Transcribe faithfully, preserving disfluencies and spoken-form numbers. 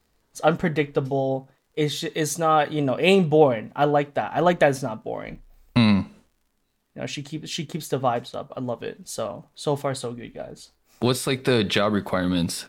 It's unpredictable. It's it's not, you know, it ain't boring. I like that. I like that it's not boring. Mm. You know, she keeps she keeps the vibes up. I love it. So so far so good, guys. What's like the job requirements?